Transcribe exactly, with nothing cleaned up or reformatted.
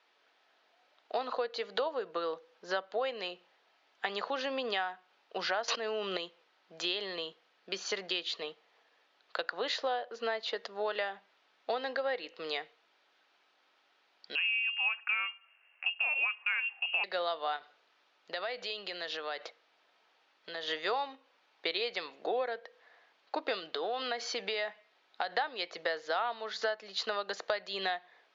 Он хоть и вдовый был, запойный, а не хуже меня, ужасный умный, дельный, бессердечный. Как вышла, значит, воля, он и говорит мне: голова, давай деньги наживать. Наживем, переедем в город, купим дом на себе, отдам я тебя замуж за отличного господина,